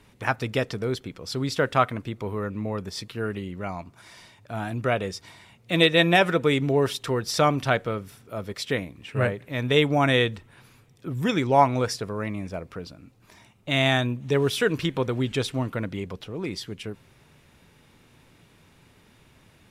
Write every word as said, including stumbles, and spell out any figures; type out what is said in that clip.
have to get to those people. So we start talking to people who are in more the security realm, uh, and Brett is. And it inevitably morphs towards some type of, of exchange, right? right? And they wanted a really long list of Iranians out of prison. And there were certain people that we just weren't going to be able to release, which are